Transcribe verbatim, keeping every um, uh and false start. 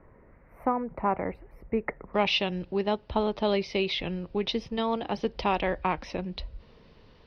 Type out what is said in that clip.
Some Tatars speak Russian without palatalization, which is known as a Tatar accent.